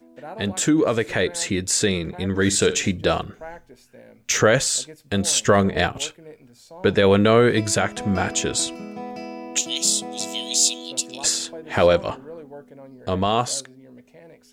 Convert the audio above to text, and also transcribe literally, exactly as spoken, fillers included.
and two other capes he had seen in research he'd done. Tress and Strung Out, but there were no exact matches. Tress was very similar to this, however. A mask,